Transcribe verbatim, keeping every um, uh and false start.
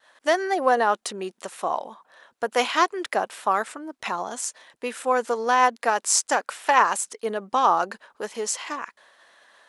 Then they went out to meet the foe, but they hadn't got far from the palace before the lad got stuck fast in a bog with his hack.